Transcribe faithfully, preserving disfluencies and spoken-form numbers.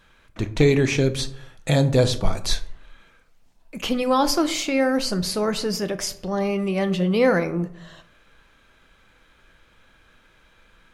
dictatorships, and despots. Can you also share some sources that explain the engineering?